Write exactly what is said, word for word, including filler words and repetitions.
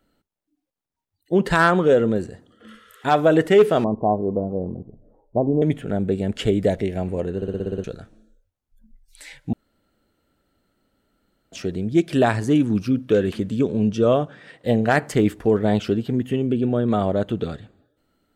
اون طعم قرمزه، اول طیف هم, هم تقریبا قرمزه، ولی نمیتونم بگم کی دقیقاً وارد شدم. شدیم یک لحظه‌ای وجود داره که دیگه اونجا انقدر طیف پر رنگ شدی که میتونیم بگیم ما این مهارت رو داریم.